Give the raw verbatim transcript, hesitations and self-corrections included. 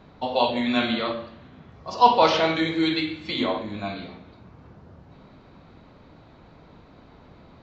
apa bűne miatt, az apa sem dühődik fia bűne miatt.